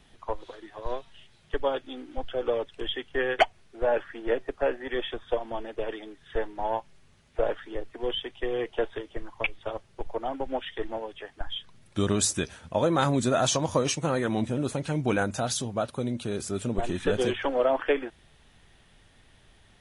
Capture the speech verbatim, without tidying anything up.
کاربری‌ها که باید این مطالعات بشه که ظرفیت پذیرش سامانه در این سه ماه ظرفیتی باشه که کسایی که میخوان ثبت بکنن با مشکل مواجه نشه. درسته. آقای محمود زاده از شما خواهش میکنم اگر ممکنه لطفاً کمی بلندتر صحبت کنین که صداتون رو با کیفیت. شمارم خیلی